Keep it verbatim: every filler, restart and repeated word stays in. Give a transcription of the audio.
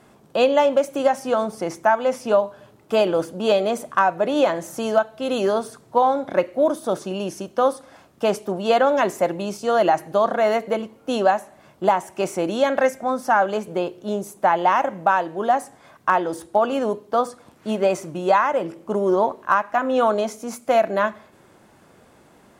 En la investigación se estableció que los bienes habrían sido adquiridos con recursos ilícitos que estuvieron al servicio de las dos redes delictivas, las que serían responsables de instalar válvulas a los poliductos y desviar el crudo a camiones cisterna